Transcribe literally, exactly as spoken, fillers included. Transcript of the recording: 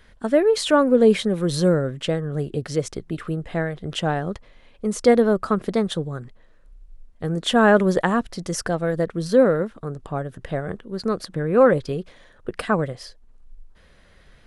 A very strong relation of reserve generally existed between parent and child, instead of a confidential one, and the child was apt to discover that reserve on the part of the parent was not superiority, but cowardice.